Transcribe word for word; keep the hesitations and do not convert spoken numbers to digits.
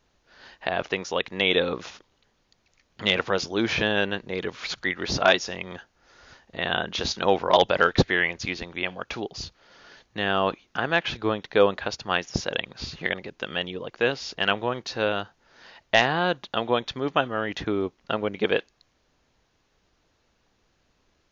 have things like native, native resolution, native screen resizing, and just an overall better experience using VMware tools. Now, I'm actually going to go and customize the settings. You're going to get the menu like this, and I'm going to add, I'm going to move my memory to, I'm going to give it